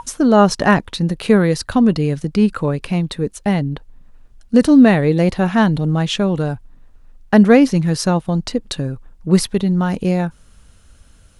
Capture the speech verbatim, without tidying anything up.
As the last act in the curious comedy of the decoy came to its end, little Mary laid her hand on my shoulder, and raising herself on tiptoe, whispered in my ear,